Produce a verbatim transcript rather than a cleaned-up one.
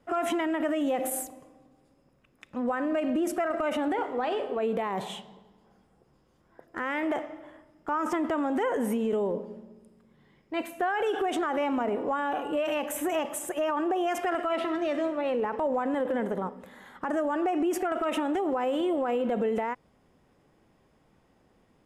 Coefficient என்ன இருக்குது x one by b square coefficient வந்து y y dash and constant term வந்து zero. next third equation அதே மாதிரி x x one by a square coefficient வந்து எதுவுமே இல்லை அப்போ one இருக்குன்னு எடுத்துக்கலாம். அடுத்து one by b square coefficient வந்து y y double dash